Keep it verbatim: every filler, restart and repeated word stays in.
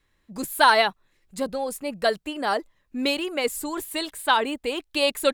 ਗੁੱਸਾ ਆਇਆ ਜਦੋਂ ਉਸਨੇ ਗ਼ਲਤੀ ਨਾਲ ਮੇਰੀ ਮੈਸੂਰ ਸਿਲਕ ਸਾੜ੍ਹੀ 'ਤੇ ਕੇਕ ਸੁੱਟ